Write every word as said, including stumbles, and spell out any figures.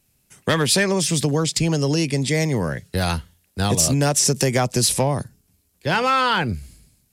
Remember, Saint Louis was the worst team in the league in January. Yeah. Now it's look. nuts that they got this far. Come on.